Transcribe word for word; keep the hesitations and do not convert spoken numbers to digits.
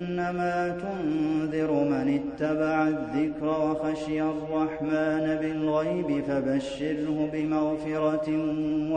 إنما تنذر من اتبع الذكر وخشي الرحمن بالغيب فبشره بمغفرة